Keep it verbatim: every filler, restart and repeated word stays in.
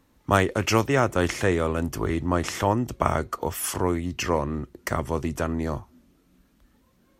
Mae adroddiadau lleol yn dweud mai llond bag o ffrwydron gafodd ei danio.